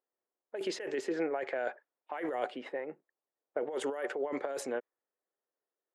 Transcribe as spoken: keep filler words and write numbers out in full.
like you said, this isn't like a hierarchy thing. Like what's right for one person